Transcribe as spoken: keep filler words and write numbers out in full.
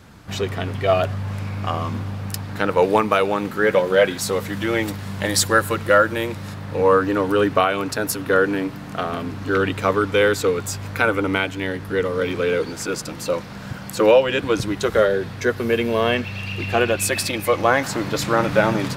Actually kind of got um, kind of a one by one grid already, so if you're doing any square foot gardening or you know really bio-intensive gardening, um, you're already covered there, so it's kind of an imaginary grid already laid out in the system. So so all we did was we took our drip emitting line, we cut it at sixteen foot length, so we've just run it down the